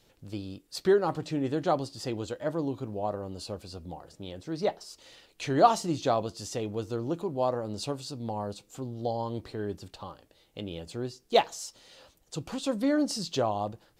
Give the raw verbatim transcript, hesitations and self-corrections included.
The Spirit and Opportunity, their job was to say, was there ever liquid water on the surface of Mars? And the answer is yes. Curiosity's job was to say, was there liquid water on the surface of Mars for long periods of time? And the answer is yes. So Perseverance's job